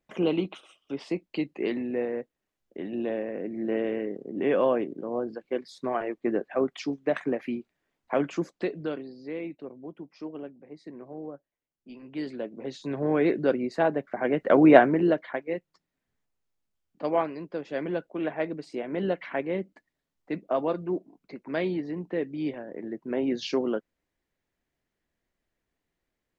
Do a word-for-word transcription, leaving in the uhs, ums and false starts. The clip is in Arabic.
داخله ليك في سكه ال ال ال ال إيه آي اللي هو الذكاء الصناعي وكده، تحاول تشوف داخله فيه، تحاول تشوف تقدر ازاي تربطه بشغلك بحيث ان هو ينجز لك، بحيث ان هو يقدر يساعدك في حاجات او يعمل لك حاجات. طبعا انت مش هيعمل لك كل حاجة، بس يعمل لك حاجات تبقى برضو تتميز انت بيها، اللي تميز شغلك.